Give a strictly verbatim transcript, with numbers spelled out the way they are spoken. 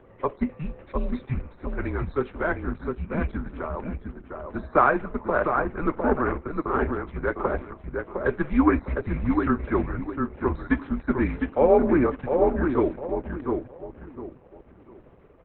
Up to each of the students, depending on such factors, such that to the child, to the child, the size of the class, size and the program, and the program to that class, to that class. At the V U A C, at the V U A C, serve children from six weeks of age all the way up to all the way old, twelve years old.